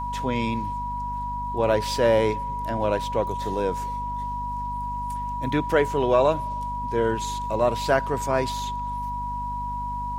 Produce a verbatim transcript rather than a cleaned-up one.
between what I say and what I struggle to live. And do pray for Luella. There's a lot of sacrifice